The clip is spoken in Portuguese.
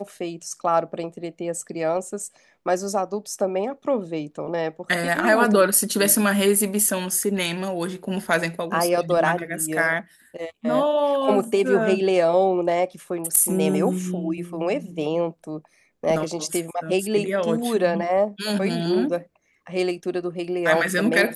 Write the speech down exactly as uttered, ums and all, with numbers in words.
feitos, claro, para entreter as crianças, mas os adultos também aproveitam, né? Porque É, tem ah, eu muito. adoro. Se tivesse uma reexibição no cinema hoje, como fazem com alguns Ai, eu filmes de adoraria. Madagascar. É, como teve o Rei Nossa! Leão, né, que foi no cinema, eu fui, foi um Sim! evento, né, que a gente teve uma Nossa, seria releitura, ótimo. né? Foi lindo. Uhum. A releitura do Rei Ai, Leão, que mas eu não também quero